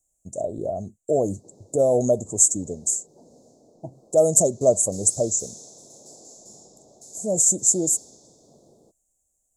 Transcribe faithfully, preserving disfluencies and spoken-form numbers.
A um, oi, girl medical student, go and take blood from this patient. You know, she, she was